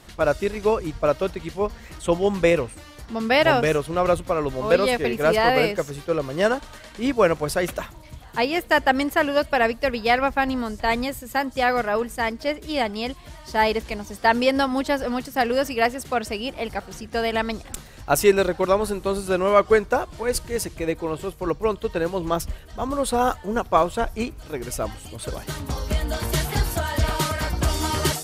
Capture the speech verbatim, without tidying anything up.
para ti, Rigo, y para todo tu equipo, son bomberos. Bomberos. Bomberos, un abrazo para los bomberos. Oye, que gracias por ver el cafecito de la mañana. Y bueno, pues ahí está. Ahí está, también saludos para Víctor Villalba, Fanny Montañez, Santiago, Raúl Sánchez y Daniel Chaires, que nos están viendo. Muchas, muchos saludos y gracias por seguir el cafecito de la mañana. Así es, les recordamos entonces de nueva cuenta, pues que se quede con nosotros por lo pronto, tenemos más. Vámonos a una pausa y regresamos, no se vayan.